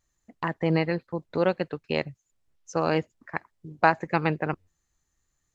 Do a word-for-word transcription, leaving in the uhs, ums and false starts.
a tener el futuro que tú quieres. Eso es ca- básicamente lo